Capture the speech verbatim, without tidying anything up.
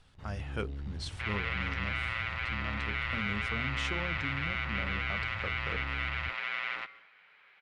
I hope Miss Flora knows enough to mount her pony, for I'm sure I do not know how to help her.